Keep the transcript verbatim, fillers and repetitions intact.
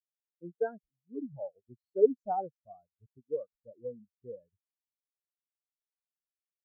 In fact, Woodhull was so satisfied with the work that Williams did